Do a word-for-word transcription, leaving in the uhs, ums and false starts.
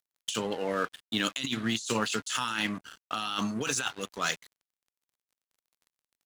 or, you know, any resource or time, um, what does that look like?